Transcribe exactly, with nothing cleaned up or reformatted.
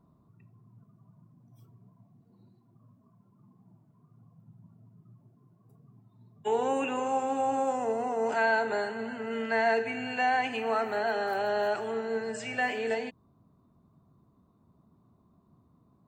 قولوا آمنا بالله وما أنزل إليكم